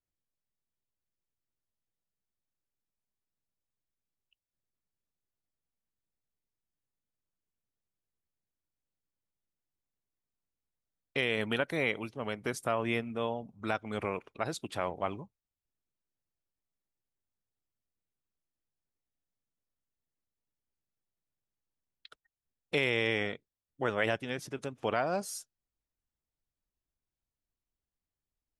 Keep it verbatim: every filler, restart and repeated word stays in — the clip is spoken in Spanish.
Eh, mira que últimamente he estado viendo Black Mirror. ¿La has escuchado o algo? Eh, bueno, ella tiene siete temporadas.